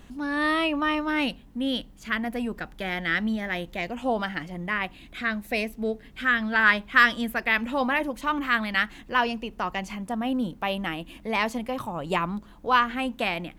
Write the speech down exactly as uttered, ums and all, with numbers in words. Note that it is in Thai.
ไม่ไม่ไม่นี่ฉันน่าจะอยู่กับแกนะมีอะไรแกก็โทรมาหาฉันได้ทาง Facebook ทาง ไลน์ ทาง Instagram โทรมาได้ทุกช่องทางเลยนะเรายังติดต่อกันฉันจะไม่หนีไปไหนแล้วฉันก็ขอย้ำว่าให้แกเนี่ย